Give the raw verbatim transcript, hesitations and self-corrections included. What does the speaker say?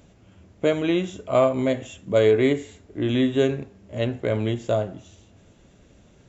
families are matched by race religion and family size